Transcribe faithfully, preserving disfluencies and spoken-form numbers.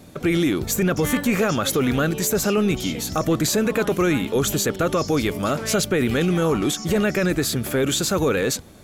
Απριλίου στην αποθήκη Γ στο λιμάνι της Θεσσαλονίκης. Από τις έντεκα το πρωί ως τις επτά το απόγευμα σας περιμένουμε όλους για να κάνετε συμφέρουσες αγορές